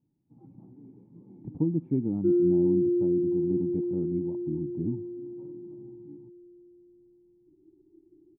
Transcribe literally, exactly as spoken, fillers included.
To pull the trigger on it now and decide it a little bit early what we will do.